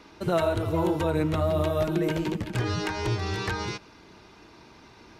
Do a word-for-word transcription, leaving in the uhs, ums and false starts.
दार होवर नाले